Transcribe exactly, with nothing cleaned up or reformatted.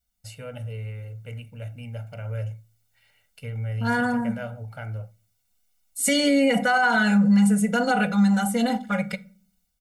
de películas lindas para ver, que me dijiste que Ah, andabas buscando. sí, estaba necesitando recomendaciones porque